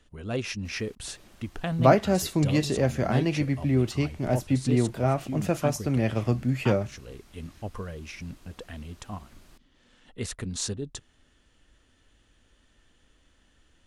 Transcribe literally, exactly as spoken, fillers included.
Weiters fungierte er für einige Bibliotheken als Bibliograf und verfasste mehrere Bücher.